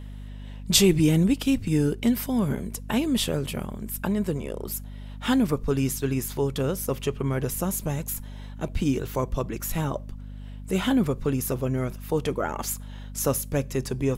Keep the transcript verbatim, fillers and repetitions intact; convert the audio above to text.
J B N, we keep you informed. I am Michelle Jones, and in the news, Hanover police released photos of triple murder suspects appeal for public's help. The Hanover police have unearthed photographs suspected to be of